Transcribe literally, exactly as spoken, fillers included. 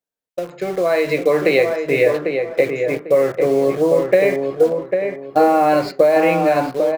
Substitute y is equal to x here. X equal to root x, uh, squaring and